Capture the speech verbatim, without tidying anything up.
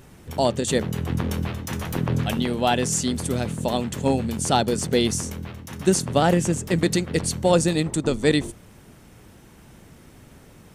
Authorship. A new virus seems to have found home in cyberspace. This virus is emitting its poison into the very